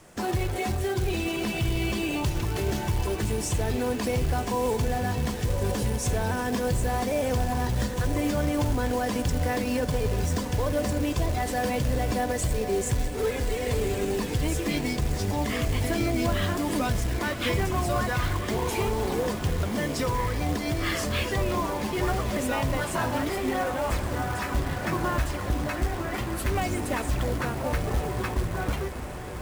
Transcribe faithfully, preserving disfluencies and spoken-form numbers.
I'm the only woman worthy to carry your babies. Hold on to me tight as I ride you like a Mercedes. I don't know what happened. I don't know what happened. I'm enjoying this. I don't know. You know the man that's having me. Come on. Come on, you tap.